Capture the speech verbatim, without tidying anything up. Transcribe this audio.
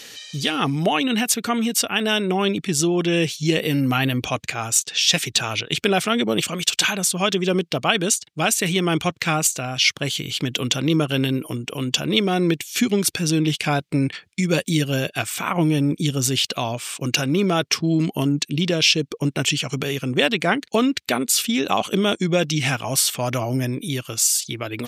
Ja, moin und herzlich willkommen hier zu einer neuen Episode hier in meinem Podcast Chefetage. Ich bin Leif Neugebauer und ich freue mich total, dass du heute wieder mit dabei bist. Weißt ja, hier in meinem Podcast, da spreche ich mit Unternehmerinnen und Unternehmern, mit Führungspersönlichkeiten über ihre Erfahrungen, ihre Sicht auf Unternehmertum und Leadership und natürlich auch über ihren Werdegang und ganz viel auch immer über die Herausforderungen ihres jeweiligen